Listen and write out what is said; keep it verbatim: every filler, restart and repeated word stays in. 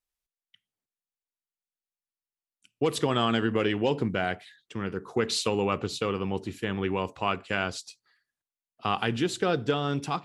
What's going on, everybody? Welcome back to another quick solo episode of the Multifamily Wealth Podcast. Uh, I just got done talking